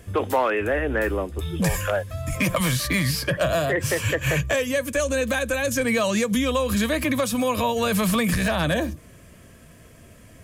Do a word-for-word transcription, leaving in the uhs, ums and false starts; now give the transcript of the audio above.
toch mooier, hè, in Nederland, als de zon schijnt. Ja, precies. Hey, jij vertelde net buiten de uitzending al, jouw biologische wekker die was vanmorgen al even flink gegaan, hè?